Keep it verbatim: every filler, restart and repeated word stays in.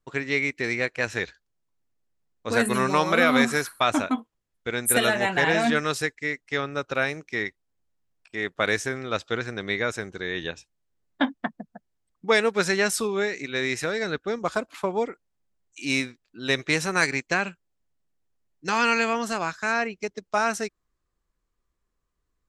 mujer llegue y te diga qué hacer. O sea, Pues con ni un hombre a modo, veces pasa, pero entre se las la mujeres yo ganaron. no sé qué, qué onda traen que, que parecen las peores enemigas entre ellas. Bueno, pues ella sube y le dice, oigan, ¿le pueden bajar, por favor? Y le empiezan a gritar, no, no le vamos a bajar, ¿y qué te pasa?